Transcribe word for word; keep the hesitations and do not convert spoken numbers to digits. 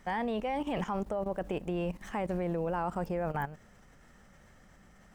แต่อันนี้ก็เห็นทำตัวปกติดีใครจะไปรู้ล่ะว่าเขาคิดแบบนั้น